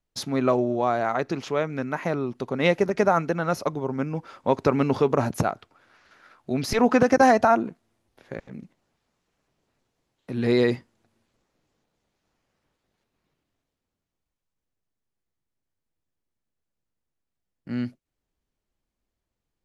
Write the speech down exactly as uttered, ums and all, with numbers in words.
اسمه إيه، لو عطل شويه من الناحيه التقنيه، كده كده عندنا ناس اكبر منه واكتر منه خبره هتساعده، ومسيره كده كده هيتعلم. فاهمني؟ اللي هي ايه؟ امم.